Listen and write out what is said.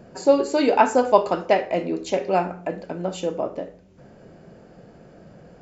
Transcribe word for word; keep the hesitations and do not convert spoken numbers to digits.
so so you ask her for contact and you check lah I I'm not sure about that